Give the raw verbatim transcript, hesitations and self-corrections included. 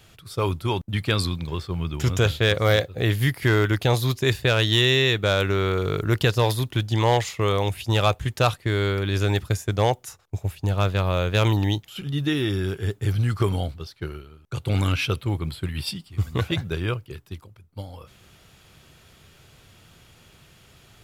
Tout ça autour du quinze août, grosso modo. Tout hein, à fait, ouais. Et vu que le quinze août est férié, bah le, le quatorze août, le dimanche, on finira plus tard que les années précédentes. Donc on finira vers, vers minuit. L'idée est, est venue comment ? Parce que quand on a un château comme celui-ci, qui est magnifique d'ailleurs, qui a été complètement...